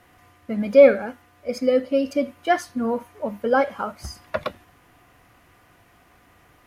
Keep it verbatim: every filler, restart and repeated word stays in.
The Madeira is located just north of the lighthouse.